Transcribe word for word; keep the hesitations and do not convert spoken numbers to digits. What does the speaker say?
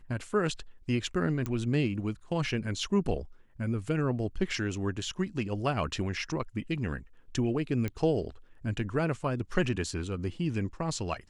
At first, the experiment was made with caution and scruple, and the venerable pictures were discreetly allowed to instruct the ignorant, to awaken the cold, and to gratify the prejudices of the heathen proselyte.